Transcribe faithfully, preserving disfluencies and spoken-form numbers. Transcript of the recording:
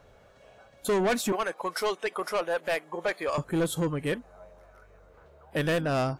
So once you want to control, take control of that bag, go back to your Oculus Home again. And then uh,